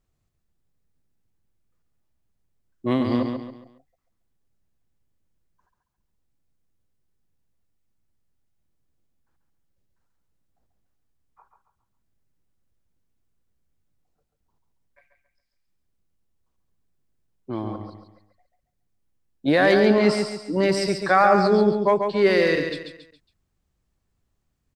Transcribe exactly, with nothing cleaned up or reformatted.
Uhum. Uhum. E aí, nesse, nesse caso, qual que é?